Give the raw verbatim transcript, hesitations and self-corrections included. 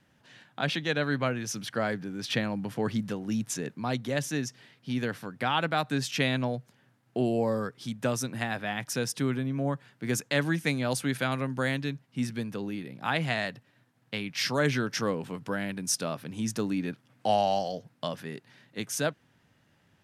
I should get everybody to subscribe to this channel before he deletes it. My guess is he either forgot about this channel or he doesn't have access to it anymore, because everything else we found on Brandon, he's been deleting. I had a treasure trove of Brandon stuff, and he's deleted all of it, except